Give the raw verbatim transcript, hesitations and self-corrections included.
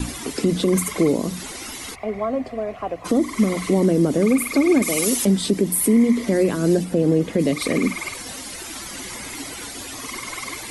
teaching school. I wanted to learn how to cook while my mother was still living, and she could see me carry on the family tradition.